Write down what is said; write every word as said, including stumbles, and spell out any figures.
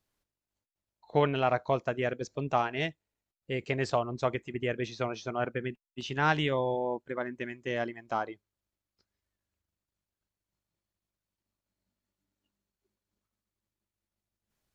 con la raccolta di erbe spontanee e che ne so, non so che tipi di erbe ci sono, ci sono erbe medicinali o prevalentemente alimentari?